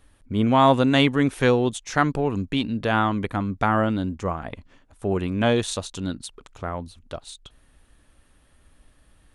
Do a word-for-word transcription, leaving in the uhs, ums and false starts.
Meanwhile, the neighbouring fields, trampled and beaten down, become barren and dry, affording no sustenance but clouds of dust.